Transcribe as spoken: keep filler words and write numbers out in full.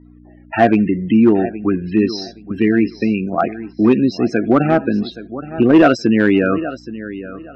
having to deal with this very thing. Like, witness, it's like, what happens? He laid out a scenario